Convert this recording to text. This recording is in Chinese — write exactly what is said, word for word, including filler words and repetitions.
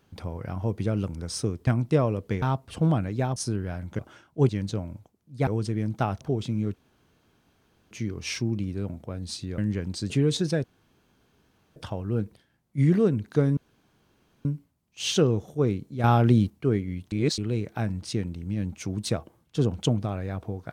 头，然后比较冷的色，强调了北它充满了压自然跟我觉得这种亚欧这边大破性又具有疏离的这种关系，跟人只觉得是在讨论舆论跟社会压力对于这一类案件里面主角这种重大的压迫感。